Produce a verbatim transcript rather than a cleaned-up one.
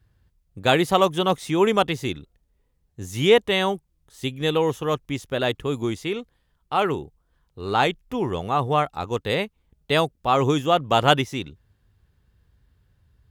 গাড়ী চালকজনক চিঞৰি মাতিছিল, যিয়ে তেওঁক ছিগনেলৰ ওচৰত পিছ পেলাই থৈ গৈছিল আৰু লাইটটো ৰঙা হোৱাৰ আগতে তেওঁক পাৰ হৈ যোৱাত বাধা দিছিল।